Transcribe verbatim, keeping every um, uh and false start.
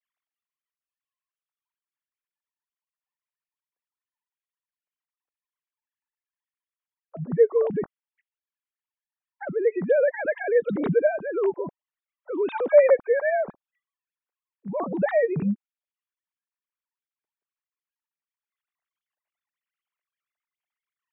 आपने किसी ज्यादा खाना खा लिया तो दूर से आ जाए लोगों को तो कुछ तो कहीं रखते रहे आप बहुत उदाय नहीं